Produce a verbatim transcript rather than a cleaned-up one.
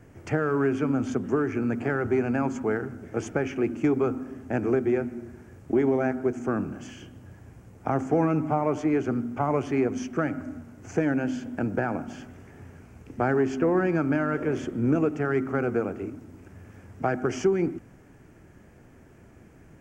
terrorism and subversion in the Caribbean and elsewhere, especially Cuba and Libya, we will act with firmness. Our foreign policy is a policy of strength, fairness, and balance. By restoring America's military credibility, by pursuing